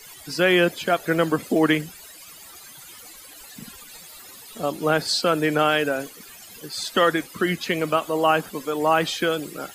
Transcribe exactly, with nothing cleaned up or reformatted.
Isaiah chapter number forty. Um, last Sunday night, I started preaching about the life of Elisha, and